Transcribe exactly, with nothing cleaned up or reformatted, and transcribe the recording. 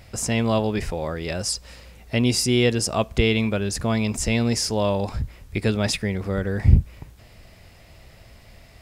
the same level before, yes. And you see it is updating, but it's going insanely slow because of my screen recorder.